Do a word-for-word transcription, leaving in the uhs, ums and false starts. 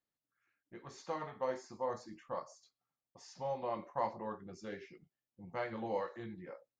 It was started by Sivarsi Trust, a small non-profit organization in Bangalore, India.